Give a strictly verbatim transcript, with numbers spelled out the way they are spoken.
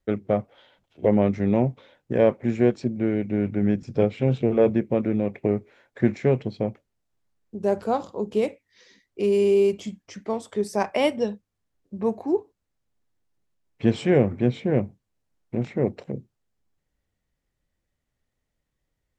rappelle pas vraiment du nom. Il y a plusieurs types de, de, de méditation. Cela dépend de notre culture, tout ça. D'accord, ok. Et tu, tu penses que ça aide beaucoup? Bien sûr, bien sûr, bien sûr. Très-